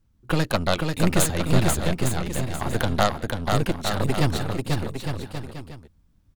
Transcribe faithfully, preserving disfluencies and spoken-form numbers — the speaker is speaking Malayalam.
കളെ കണ്ടാൽ എനിക്ക് സഹിക്കാൻ അത് കണ്ടാൽ അത് കണ്ടാൽ ഛർദ്ദിക്കാൻ ഛർദ്ദിക്കാൻ